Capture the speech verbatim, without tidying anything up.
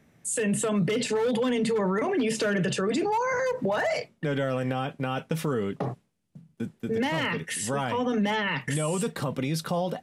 And some bitch rolled one into a room and you started the Trojan War? What? No, darling, not not the fruit. The, the, the Max. Right. We call them Max. No, the company is called